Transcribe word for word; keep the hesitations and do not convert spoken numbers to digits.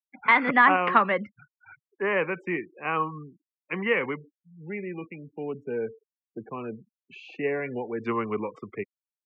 And a nice um, comment. Yeah, that's it. Um, and yeah, we're really looking forward to, to kind of sharing what we're doing with lots of people.